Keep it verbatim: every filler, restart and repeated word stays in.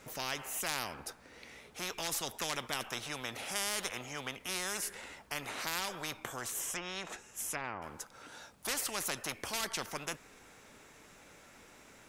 amplified sound. He also thought about the human head and human ears and how we perceive sound. This was a departure from the